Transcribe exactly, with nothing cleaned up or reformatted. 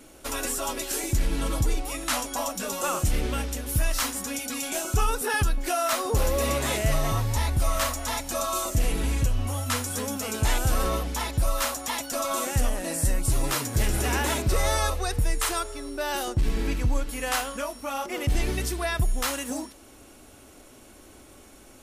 Might have saw me creeping on a weekend, no, oh no. Uh. In my confessions, baby, a long time ago. But then echo, echo, echo. They hear the moments with me. Echo, echo, echo. Yeah. Don't listen to it. And I don't care what they talking about. We can work it out, no problem. Anything that you ever wanted, who